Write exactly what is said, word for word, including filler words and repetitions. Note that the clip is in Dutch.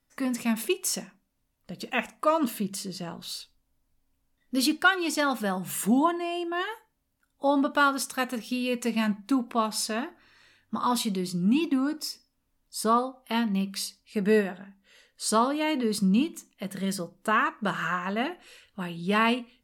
kunt gaan fietsen. Dat je echt kan fietsen zelfs. Dus je kan jezelf wel voornemen om bepaalde strategieën te gaan toepassen. Maar als je dus niet doet, zal er niks gebeuren. Zal jij dus niet het resultaat behalen waar jij